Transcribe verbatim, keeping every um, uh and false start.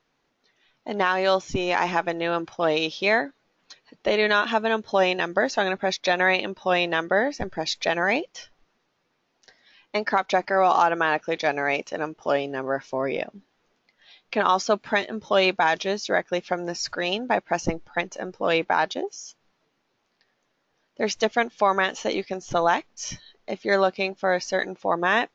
And now you'll see I have a new employee here. They do not have an employee number, so I'm going to press Generate Employee Numbers and press Generate. And CropChecker will automatically generate an employee number for you. You can also print employee badges directly from the screen by pressing Print Employee Badges. There's different formats that you can select. If you're looking for a certain format,